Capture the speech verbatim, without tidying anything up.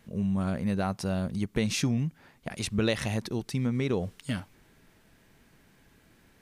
om uh, inderdaad uh, je pensioen, ja, is beleggen het ultieme middel. Ja.